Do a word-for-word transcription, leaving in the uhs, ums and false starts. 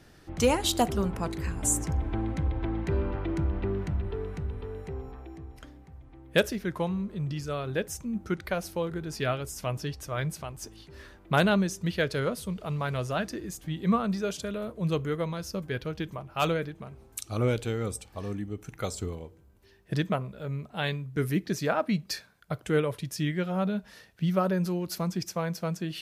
Der Stadtlohn-Podcast. Herzlich willkommen in dieser letzten Podcast-Folge des Jahres zweitausendzweiundzwanzig. Mein Name ist Michael Terhörs und an meiner Seite ist wie immer an dieser Stelle unser Bürgermeister Berthold Dittmann. Hallo Herr Dittmann. Hallo Herr Terhörs. Hallo liebe Podcast-Hörer. Herr Dittmann, ein bewegtes Jahr biegt aktuell auf die Zielgerade. Wie war denn so zweitausendzweiundzwanzig